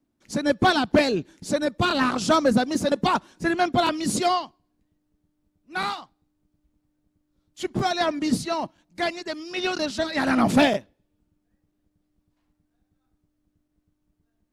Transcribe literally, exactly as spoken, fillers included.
Ce n'est pas l'appel, ce n'est pas l'argent, mes amis, ce n'est pas, ce n'est même pas la mission. Non. Tu peux aller en mission, gagner des millions de gens et aller en enfer.